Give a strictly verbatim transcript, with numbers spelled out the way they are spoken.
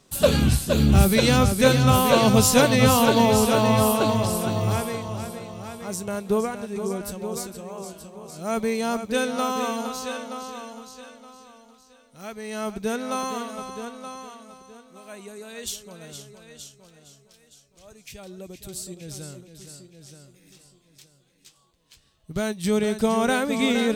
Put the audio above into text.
ابي عبد الله حسین یا مولا از من دو بند دیگه التماس ابي عبد الله ابي عبد الله یا عشق کنه باری که الله به تو سینه زن من جوری کارم گیر